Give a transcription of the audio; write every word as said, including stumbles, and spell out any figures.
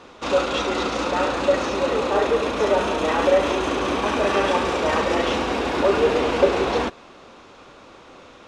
nádraží a Praha hlavní nádraží.